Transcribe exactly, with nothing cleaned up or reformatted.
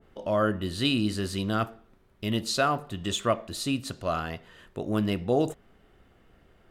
or disease is enough in itself to disrupt the seed supply, but when they both